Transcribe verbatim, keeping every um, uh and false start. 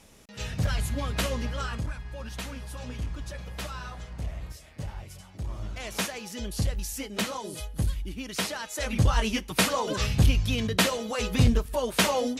Nice one, Goldie line, rap for the streets, homie, you can check the file. S A's in them Chevy sitting low. You hear the shots, everybody hit the flow. Kick in the dough, wave in the fofo.